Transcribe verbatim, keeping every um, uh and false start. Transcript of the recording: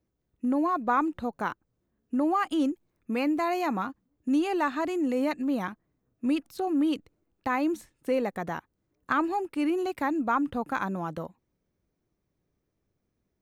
ᱱᱚᱣᱟ ᱵᱟᱢ ᱴᱷᱚᱠᱟᱜ, ᱱᱚᱣᱟ ᱤᱧ ᱢᱮᱱᱫᱟᱲᱮᱭᱟᱢᱟ ᱱᱤᱭᱟᱹ ᱞᱟᱦᱟᱨᱮᱧ ᱞᱟᱹᱭᱟᱫ ᱢᱮᱭᱟ ᱢᱤᱫᱥᱚ ᱢᱤᱫ ᱴᱟᱭᱤᱢᱥ ᱥᱮᱞ ᱟᱠᱟᱫᱟ, ᱟᱢᱦᱚᱢ ᱠᱤᱨᱤᱧ ᱞᱮᱠᱷᱟᱱ ᱵᱟᱢ ᱴᱷᱚᱠᱟᱜᱼᱟ ᱱᱚᱣᱟ ᱫᱚ ᱾